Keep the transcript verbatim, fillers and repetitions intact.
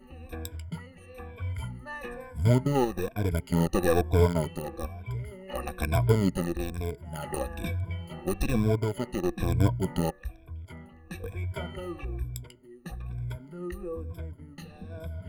Mundu wothe ari na kihoto gia gukorwo na utonga wake ona kana unyitithiriine na andu angi. Gutiri mundu ubatie gutonya utonga